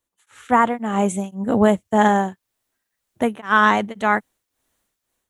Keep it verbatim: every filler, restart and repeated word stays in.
fraternizing with the the guy, the dark